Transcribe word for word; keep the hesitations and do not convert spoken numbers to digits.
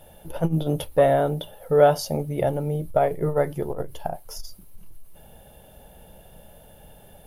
Independent band harassing the enemy by irregular attacks.